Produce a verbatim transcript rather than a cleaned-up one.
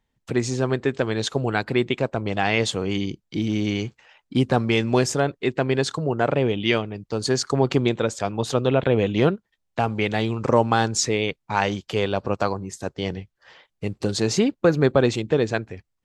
Precisamente también es como una crítica también a eso y, y, y también muestran, eh, también es como una rebelión. Entonces, como que mientras te van mostrando la rebelión, también hay un romance ahí que la protagonista tiene. Entonces, sí, pues me pareció interesante.